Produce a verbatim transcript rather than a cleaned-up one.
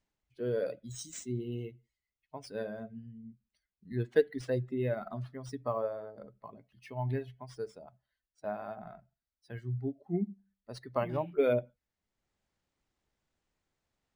Heu, ici, c'est je pense, hem, le fait que ça a été, heu, influencé par, heu, par la culture anglaise, je pense, ça ça ça ça joue beaucoup parce que, par exemple, heu